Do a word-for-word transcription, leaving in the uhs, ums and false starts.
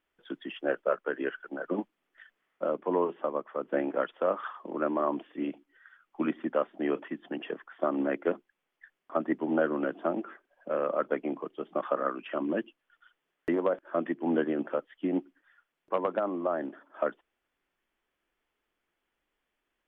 ցուցիչներ տարբեր երկրներում բոլորս հավաքված էինք Արցախ, ուրեմն ամսի հուլիսի տասնյոթից մինչև քսանմեկը հանդիպումներ ունեցանք արտաքին գործոս նախարարության մեջ եւ այդ հանդիպումների ընթացքին բավական լայն հարց